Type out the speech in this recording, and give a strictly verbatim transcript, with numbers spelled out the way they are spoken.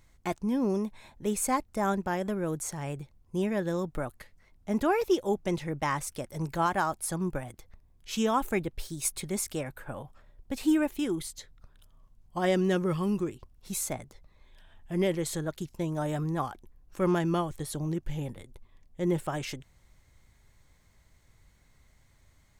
At noon, they sat down by the roadside near a little brook, and Dorothy opened her basket and got out some bread. She offered a piece to the Scarecrow, but he refused. "I am never hungry," he said, "and it is a lucky thing I am not, for my mouth is only painted, and if I should